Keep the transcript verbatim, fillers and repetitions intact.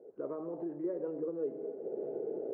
La femme Montesbia est dans le Grenouille.